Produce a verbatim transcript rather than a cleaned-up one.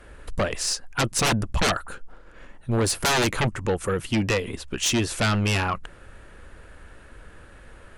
place, outside the park, and was fairly comfortable for a few days, but she has found me out.